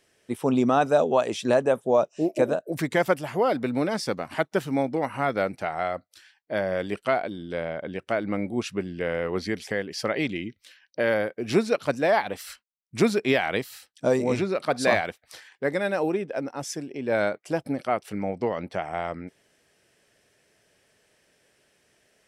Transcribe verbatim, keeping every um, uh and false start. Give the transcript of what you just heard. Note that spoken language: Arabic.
يعرفون لماذا وإيش الهدف وكذا. وفي كافة الأحوال بالمناسبة، حتى في موضوع هذا أنت لقاء اللقاء المنقوش بالوزير الخارجية الإسرائيلي، جزء قد لا يعرف، جزء يعرف وجزء قد لا صح. يعرف. لكن أنا أريد أن أصل إلى ثلاث نقاط في الموضوع. أنت